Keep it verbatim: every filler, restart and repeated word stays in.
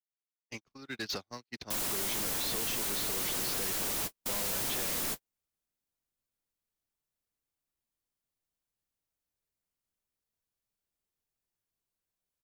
Included is a honky-tonk version of Social Distortion staple, Ball and Chain.